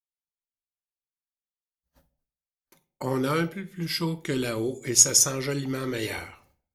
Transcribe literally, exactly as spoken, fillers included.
On a un peu plus chaud que là-haut et ça sent joliment meilleur.